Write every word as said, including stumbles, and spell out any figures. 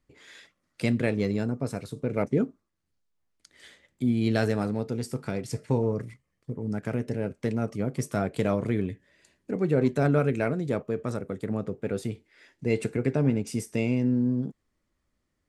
que en realidad iban a pasar súper rápido y las demás motos les tocaba irse por, por una carretera alternativa que estaba, que era horrible. Pero pues ya ahorita lo arreglaron y ya puede pasar cualquier moto, pero sí. De hecho, creo que también existen